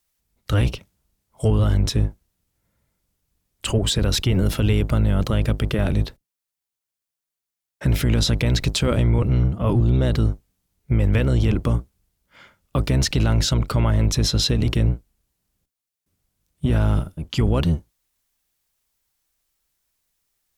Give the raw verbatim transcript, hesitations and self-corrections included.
Drik, råder han til. Tro sætter skindet for læberne og drikker begærligt. Han føler sig ganske tør i munden og udmattet, men vandet hjælper, og ganske langsomt kommer han til sig selv igen. Jeg gjorde det.